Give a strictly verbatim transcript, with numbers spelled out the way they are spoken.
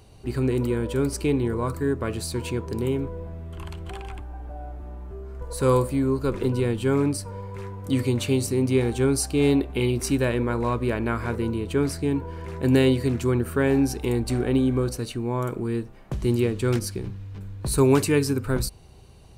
Become the Indiana Jones skin in your locker by just searching up the name. So if you look up Indiana Jones, you can change the Indiana Jones skin, and you can see that in my lobby I now have the Indiana Jones skin. And then you can join your friends and do any emotes that you want with the Indiana Jones skin. So once you exit the private